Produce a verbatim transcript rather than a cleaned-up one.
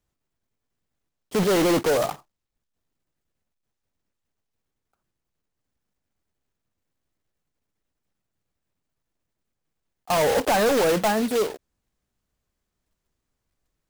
就这一个就够了。哦，我感觉我一般就